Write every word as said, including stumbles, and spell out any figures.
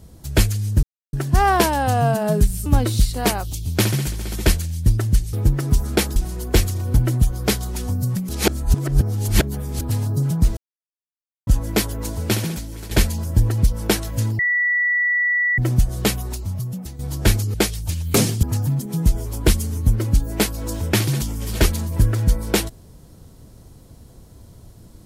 هازم الشاب.